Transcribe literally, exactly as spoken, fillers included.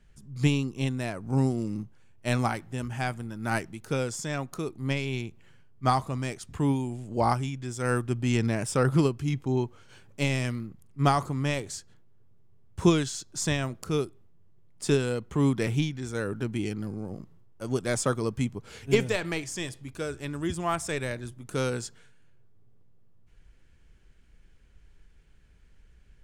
being in that room and like them having the night, because Sam Cooke made Malcolm X prove why he deserved to be in that circle of people, and Malcolm X pushed Sam Cooke to prove that he deserved to be in the room with that circle of people. Yeah. If that makes sense, because, and the reason why I say that is because